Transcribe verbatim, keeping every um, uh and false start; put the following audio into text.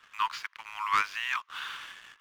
maintenant que c'est pour mon loisir.